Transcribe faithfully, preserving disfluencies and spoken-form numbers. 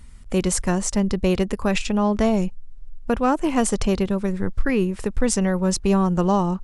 They discussed and debated the question all day, but while they hesitated over the reprieve, the prisoner was beyond the law.